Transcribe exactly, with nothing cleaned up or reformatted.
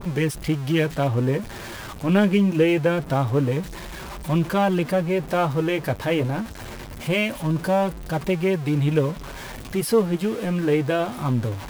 ᱵᱮᱥ ᱴᱷᱤᱠ ᱜᱮᱭᱟ ᱛᱟᱦᱚᱞᱮ ᱚᱱᱟᱜᱤᱧ ᱞᱟᱹᱭᱫᱟ ᱛᱟᱦᱚᱞᱮ ᱚᱱᱠᱟ ᱞᱮᱠᱟᱜᱮ ᱛᱟᱦᱚᱞᱮ ᱠᱟᱛᱷᱟᱭᱮᱱᱟ᱾ ᱦᱮᱸ ᱚᱱᱠᱟ ᱠᱟᱛᱮᱜᱮ ᱫᱤᱱ ᱦᱤᱞᱳᱜ ᱛᱤᱥᱚᱜ ᱦᱤᱡᱩᱜ ᱮᱢ ᱞᱟᱹᱭᱫᱟ ᱟᱢ ᱫᱚ?